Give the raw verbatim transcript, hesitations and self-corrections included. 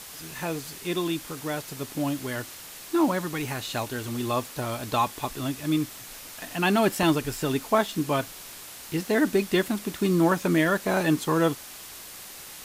has Italy progressed to the point where, no, everybody has shelters and we love to adopt puppies? Like, I mean, and I know it sounds like a silly question, but is there a big difference between North America and sort of